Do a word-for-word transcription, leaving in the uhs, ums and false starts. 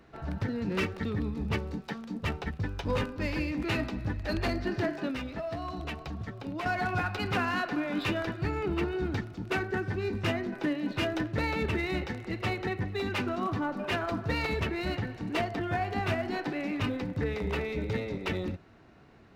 Oh baby, and then she said to me, oh, what a rocking vibration, mm-hmm. Such a sweet sensation, baby, it made me feel so hot now, baby, let's reggae, reggae, baby, baby.